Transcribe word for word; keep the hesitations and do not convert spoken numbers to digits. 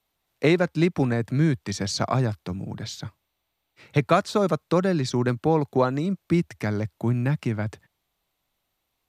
eivät lipuneet myyttisessä ajattomuudessa. He katsoivat todellisuuden polkua niin pitkälle kuin näkivät,